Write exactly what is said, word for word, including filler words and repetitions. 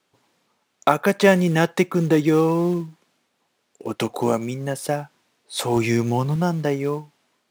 赤ちゃんになってくんだよ。男はみんなさ、そういうものなんだよ。